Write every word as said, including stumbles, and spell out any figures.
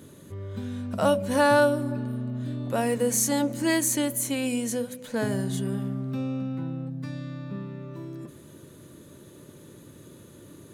upheld by the simplicities of pleasure.